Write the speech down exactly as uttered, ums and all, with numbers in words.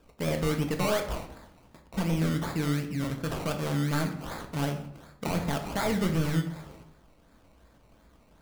their ability to develop, coming into, you know, the first couple of months, like, life outside the room,